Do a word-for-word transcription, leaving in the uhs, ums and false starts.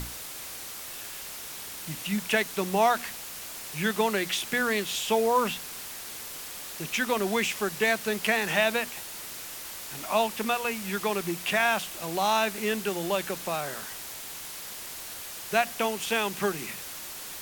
If you take the mark, you're going to experience sores that you're going to wish for death and can't have it. And ultimately, you're going to be cast alive into the lake of fire. That don't sound pretty.